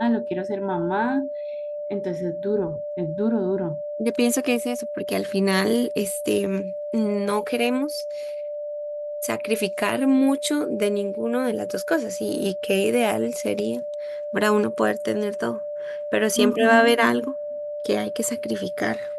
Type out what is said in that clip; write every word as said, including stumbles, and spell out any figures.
lo quiero ser mamá. Entonces es duro, es duro, duro. Yo pienso que es eso, porque al final, este, no queremos sacrificar mucho de ninguno de las dos cosas y, y qué ideal sería para uno poder tener todo, pero siempre va a haber Ujú. algo que hay que sacrificar.